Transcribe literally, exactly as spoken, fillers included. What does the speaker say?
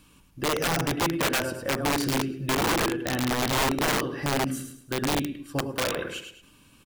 They are depicted as obviously deluded and mentally ill, hence the need for prayers.